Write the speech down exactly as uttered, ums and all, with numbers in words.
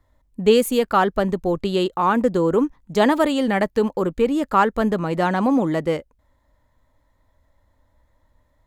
தேசிய கால்பந்து போட்டியை ஆண்டுதோறும் ஜனவரியில் நடத்தும் ஒரு பெரிய கால்பந்து மைதானமும் உள்ளது.